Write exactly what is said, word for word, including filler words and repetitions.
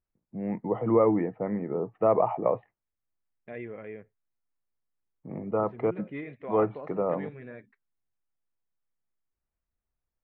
و- وحلو قوي يعني، فاهم؟ يبقى في دهب احلى اصلا. ايوه ايوه. يعني بس دهب بقول كده لك ايه، انتوا فايبس قعدتوا اصلا كام كده. يوم هناك؟